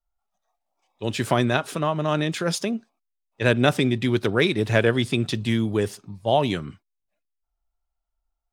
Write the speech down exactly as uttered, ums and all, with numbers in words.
Don't you find that phenomenon interesting? It had nothing to do with the rate. It had everything to do with volume.